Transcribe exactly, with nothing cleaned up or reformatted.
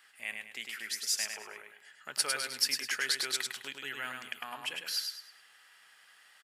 and decrease the sample rate. Right, so as you can see, the trace goes completely around the objects.